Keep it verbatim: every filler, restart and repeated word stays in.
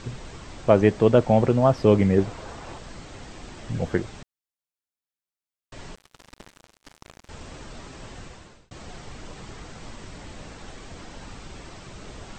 fazer toda a compra no açougue mesmo. Bom, foi.